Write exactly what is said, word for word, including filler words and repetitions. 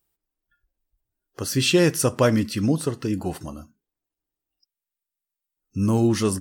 Посвящается памяти Моцарта и Гофмана. Но ужас